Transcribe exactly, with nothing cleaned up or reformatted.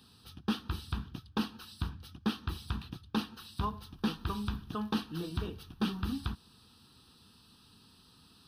Hop, tom, tom, lele, loulou.